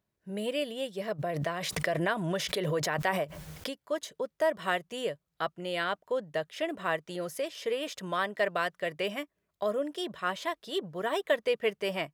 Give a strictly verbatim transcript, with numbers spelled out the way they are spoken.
मेरे लिए यह बर्दाश्त करना मुश्किल हो जाता है कि कुछ उत्तर भारतीय अपने आप को दक्षिण भारतीयों से श्रेष्ठ मान कर बात करते हैं और उनकी भाषा की बुराई करते फिरते हैं।